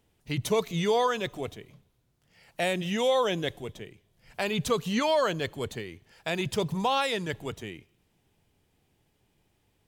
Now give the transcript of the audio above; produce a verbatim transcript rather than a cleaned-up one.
He took your iniquity and your iniquity, and he took your iniquity, and he took my iniquity.